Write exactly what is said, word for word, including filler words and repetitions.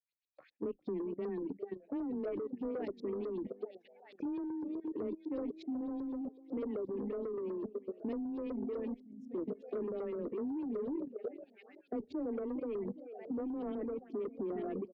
me kin gang kun medo ki wacho ni tim lacoc mon me lobo Norway ma nyinge Bjorn oloyo i winyo laco maleng ma moane tye pyera